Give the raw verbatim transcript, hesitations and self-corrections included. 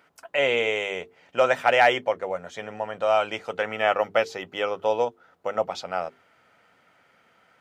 Eh, lo dejaré ahí porque, bueno, si en un momento dado el disco termina de romperse y pierdo todo, pues no pasa nada.